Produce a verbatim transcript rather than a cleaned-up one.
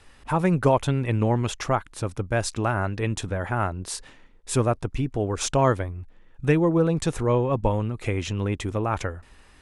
Having gotten enormous tracts of the best land into their hands, so that the people were starving, they were willing to throw a bone occasionally to the latter.